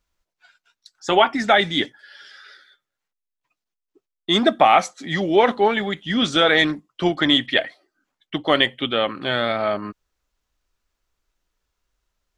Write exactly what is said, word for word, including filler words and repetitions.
So what is the idea? In the past, you work only with user and token A P I to connect to the um,